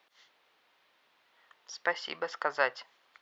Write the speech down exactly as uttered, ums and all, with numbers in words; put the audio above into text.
спасибо сказать